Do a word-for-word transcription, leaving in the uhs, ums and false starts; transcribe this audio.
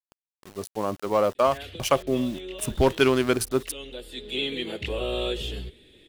Vă spun la întrebarea ta, așa cum suporterii universității